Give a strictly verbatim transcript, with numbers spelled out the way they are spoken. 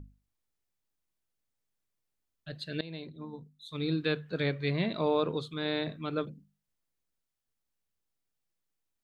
अच्छा, नहीं नहीं, वो सुनील दत्त रहते हैं और उसमें मतलब।